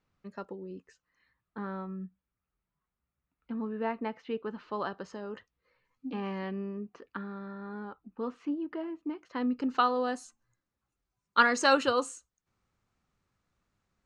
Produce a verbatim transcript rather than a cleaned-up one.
in a couple weeks. Um, and we'll be back next week with a full episode. And uh, we'll see you guys next time. You can follow us on our socials.